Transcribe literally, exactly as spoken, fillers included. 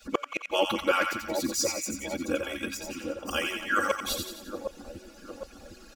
Welcome back to Music Science and Music That Made Us. I am your host,